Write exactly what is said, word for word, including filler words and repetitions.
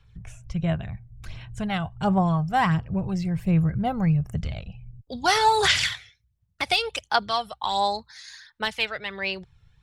together. So now, of all of that, what was your favorite memory of the day? Well, I think above all, my favorite memory